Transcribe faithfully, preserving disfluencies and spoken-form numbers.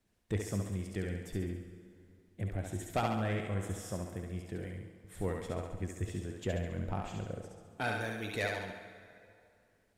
this something he's doing to impress his family, or is this something he's doing for himself because this is a genuine passion of his? And then we get on